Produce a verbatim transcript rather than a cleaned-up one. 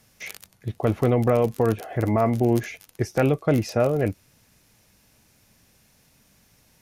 el cual fue nombrado por Hermann Busch, está localizado en el